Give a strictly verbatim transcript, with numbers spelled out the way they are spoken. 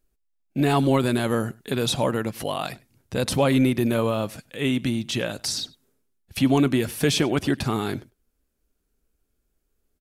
Now more than ever, it is harder to fly. That's why you need to know of A B Jets. If you want to be efficient with your time,